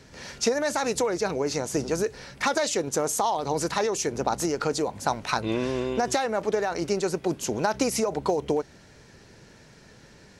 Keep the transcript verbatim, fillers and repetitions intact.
其实那边沙皮做了一件很危险的事情，就是他在选择骚扰的同时，他又选择把自己的科技往上攀。嗯、那家里面的部队量一定就是不足，那地次又不够多。